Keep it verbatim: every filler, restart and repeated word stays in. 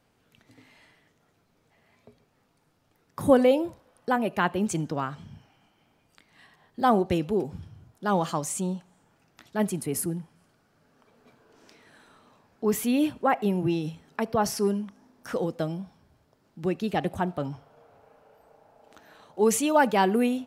可能咱嘅家庭真大，咱有爸母，咱有后生，咱真侪孙。有时我因为爱带孙去学堂，袂记甲你款饭；有时我举钱